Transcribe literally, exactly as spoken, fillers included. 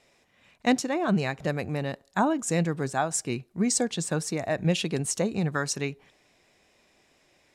And today on the Academic Minute, Alexandra Brzezowski, Research Associate at Michigan State University,